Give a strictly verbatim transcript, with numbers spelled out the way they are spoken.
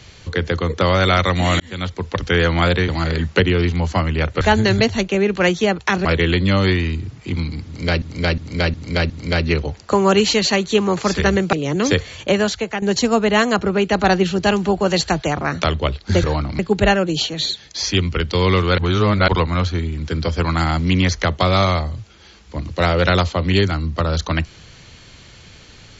que te contaba de la rama valenciana es por parte de madre, el periodismo familiar. Cando en vez hay que vir por allí a... a... madrileño y, y gall, gall, gall, gall, gallego. Con orixes aquí en Monforte sí. tamén familia, ¿no? Sí. E dos que cando chego verán aproveita para disfrutar un pouco desta terra. Tal cual. De, pero bueno, recuperar orixes. Siempre, todos los veranos. Yo por lo menos intento hacer una mini escapada, bueno, para ver a la familia y también para desconectar.